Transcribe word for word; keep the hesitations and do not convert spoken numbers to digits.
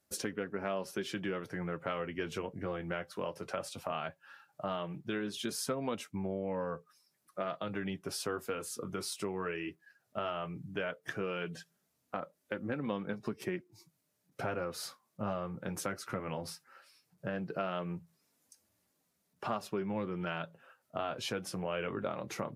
Take Back the House. They should do everything in their power to get Ghislaine Maxwell to testify. Um, there is just so much more uh, underneath the surface of this story um, that could, uh, at minimum, implicate pedos um, and sex criminals, and um, possibly more than that, uh, shed some light over Donald Trump.